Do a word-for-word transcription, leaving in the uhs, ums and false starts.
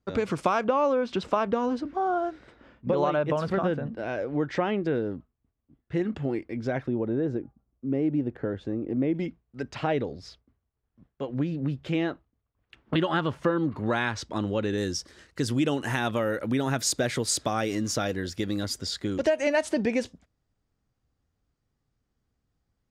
I pay for five dollars, just five dollars a month. But a lot like, of bonus content. The, uh, we're trying to pinpoint exactly what it is. It may be the cursing. It may be the titles. But we, we can't. We don't have a firm grasp on what it is because we don't have our we don't have special spy insiders giving us the scoop. But that and that's the biggest.